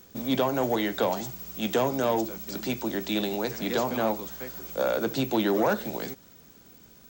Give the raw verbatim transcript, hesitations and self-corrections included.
You don't know where you're going. You don't know the people you're dealing with. You don't know uh, the people you're working with.